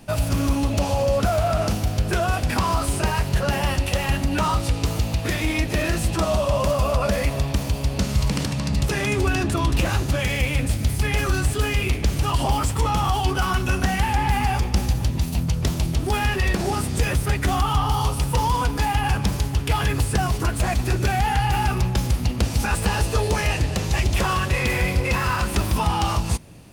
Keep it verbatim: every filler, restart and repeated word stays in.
Through water, the Cossack clan cannot be destroyed. They went on campaigns fearlessly, the horse growled under them. When it was difficult for them, God himself protected them. Fast as the wind and cunning as a fox.